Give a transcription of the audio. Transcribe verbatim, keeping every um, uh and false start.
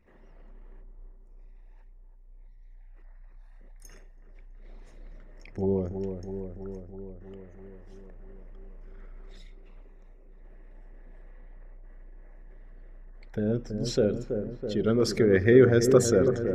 Boa, boa, boa, boa, boa, boa. Tá tudo certo. Tirando as que eu errei, o resto tá certo.